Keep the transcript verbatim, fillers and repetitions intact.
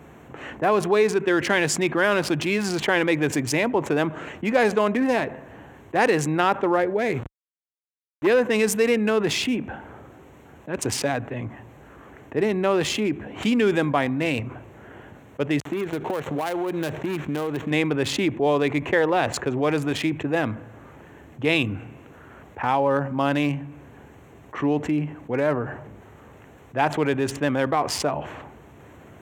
That was ways that they were trying to sneak around, and so Jesus is trying to make this example to them. You guys don't do that. That is not the right way. The other thing is they didn't know the sheep. That's a sad thing. They didn't know the sheep. He knew them by name. But these thieves, of course, why wouldn't a thief know the name of the sheep? Well, they could care less, because what is the sheep to them? Gain. Power, money, cruelty, whatever. That's what it is to them. They're about self.